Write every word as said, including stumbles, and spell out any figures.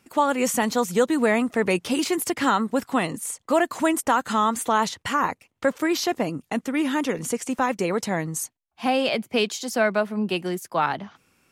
Quality essentials you'll be wearing for vacations to come with Quince. Go to quince.com slash pack for free shipping and three sixty-five day returns. Hey, it's Paige DeSorbo from Giggly Squad.